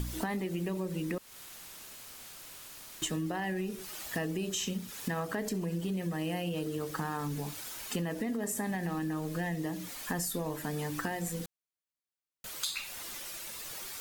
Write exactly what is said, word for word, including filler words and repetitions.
vipande vidogo vidogo, chumbari, kabichi na wakati mwingine mayai yaliyokaangwa. Kinapendwa sana na Wanauganda, haswa wafanyakazi.